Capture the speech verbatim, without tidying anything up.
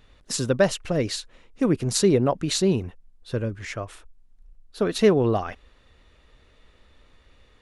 "This is the best place. Here we can see and not be seen," said Ergushov. "So it's here we'll lie."